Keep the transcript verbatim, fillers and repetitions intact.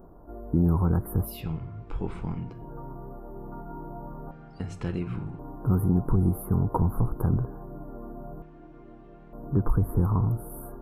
une relaxation profonde. Installez-vous dans une position confortable, de préférence